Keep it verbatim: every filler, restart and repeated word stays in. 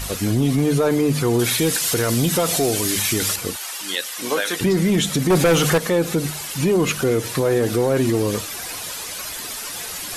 Не, не заметил эффект, прям никакого эффекта. Нет, не Но заметил. Тебе, видишь, тебе даже какая-то девушка твоя говорила,